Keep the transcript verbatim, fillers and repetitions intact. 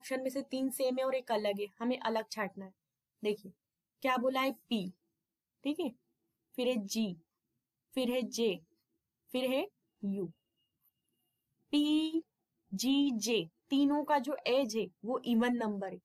Option में से तीन सेम है और एक अलग है, हमें अलग छांटना है। देखिए क्या बोला है, पी, ठीक है, फिर है जी, फिर है जे, फिर है यू। पी जी जे तीनों का जो एज है वो इवन नंबर है,